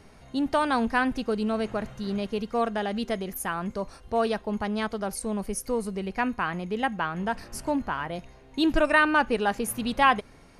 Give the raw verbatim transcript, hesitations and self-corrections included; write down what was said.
Intona un cantico di nove quartine che ricorda la vita del santo, poi accompagnato dal suono festoso delle campane della banda scompare. In programma per la festività